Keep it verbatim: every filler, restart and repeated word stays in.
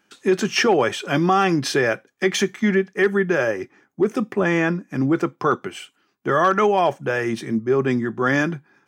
It's a choice, a mindset, executed every day with a plan and with a purpose. There are no off days in building your brand.